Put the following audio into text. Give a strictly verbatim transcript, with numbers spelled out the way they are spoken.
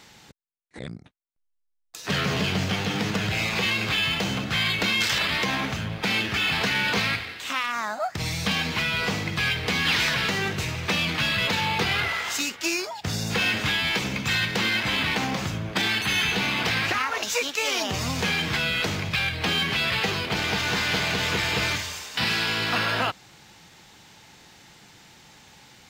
End. Cow. Chicken. Cow and chicken.